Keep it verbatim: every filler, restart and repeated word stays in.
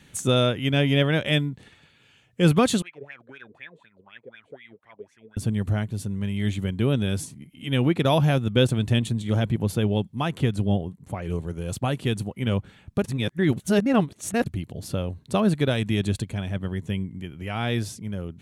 It's, uh, you know, you never know. And as much as we can have greater counseling, Mike, and I'm sure you've probably seen this in your practice in many years you've been doing this, you know, we could all have the best of intentions. You'll have people say, well, my kids won't fight over this. My kids won't, you know, but you know, it's not people. So it's always a good idea just to kind of have everything, the eyes, you know,